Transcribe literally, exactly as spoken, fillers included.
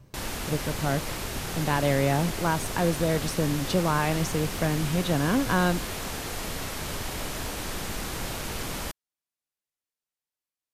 Victor Park in that area. Last I was there just in July, and I stayed with a friend. Hey, Jenna. Um,